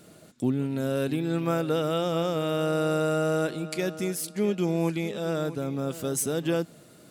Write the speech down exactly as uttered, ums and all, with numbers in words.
قلنا للملائكة اسجدوا لآدم فسجد